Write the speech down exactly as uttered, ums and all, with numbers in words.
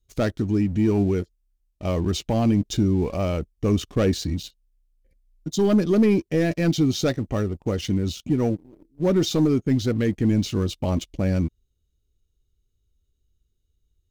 effectively deal with uh, responding to uh, those crises. So let me let me a- answer the second part of the question is, you know, what are some of the things that make an incident response plan